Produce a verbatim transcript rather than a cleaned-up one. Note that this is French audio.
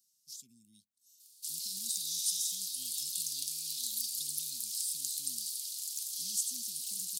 selon lui. Notamment son obsession pour le vocabulaire et les demandes sans fil. Il estime que la politique